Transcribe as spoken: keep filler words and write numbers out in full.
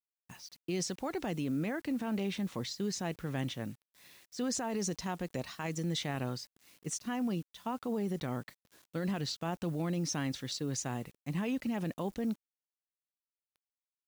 is supported by the American Foundation for Suicide Prevention. Suicide is a topic that hides in the shadows. It's time we talk away the dark, learn how to spot the warning signs for suicide, and how you can have an open